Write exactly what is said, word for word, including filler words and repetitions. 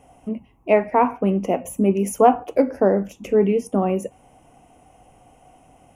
Aircraft wingtips may be swept or curved to reduce noise